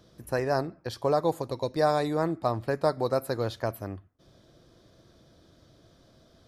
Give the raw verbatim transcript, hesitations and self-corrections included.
zitzaidan eskolako fotokopiagailuan panfletoak botatzeko eskatzen.